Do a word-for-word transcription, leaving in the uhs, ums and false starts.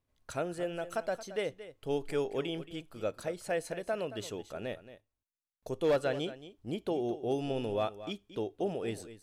完全な形で東京オリンピックが開催されたのでしょうかね。ことわざにに頭を追う者はいっ頭をも得ず、